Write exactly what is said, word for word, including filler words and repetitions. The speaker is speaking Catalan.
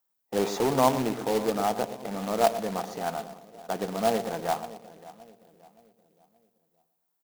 El seu nom li fou donat en honor de Marciana, la germana de Trajà.